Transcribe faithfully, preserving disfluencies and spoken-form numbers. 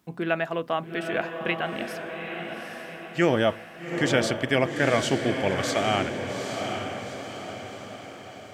Kyllä me halutaan pysyä Britanniassa. Joo, ja kyseessä piti olla kerran sukupolvessa äänet.